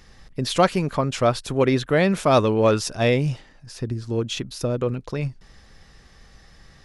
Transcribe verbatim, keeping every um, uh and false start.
In striking contrast to what his grandfather was, eh? said his lordship sardonically.